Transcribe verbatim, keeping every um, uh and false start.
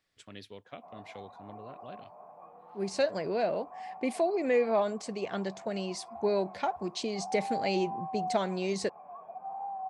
twenties World Cup. I'm sure we'll come on to that later. We certainly will. Before we move on to the under twenties World Cup, which is definitely big time news